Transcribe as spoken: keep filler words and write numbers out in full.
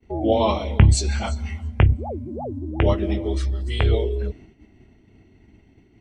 Why is it happening? Why do they both reveal and